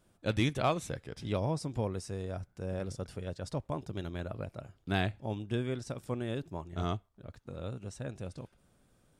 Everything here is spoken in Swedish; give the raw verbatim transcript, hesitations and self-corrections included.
Ja, det är inte alls säkert. Jag har som policy att, eller strategi att jag stoppar inte mina medarbetare. Nej. Om du vill få nya utmaningar, uh-huh. då, då säger inte jag stopp.